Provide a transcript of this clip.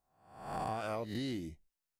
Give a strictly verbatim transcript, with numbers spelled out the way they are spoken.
R D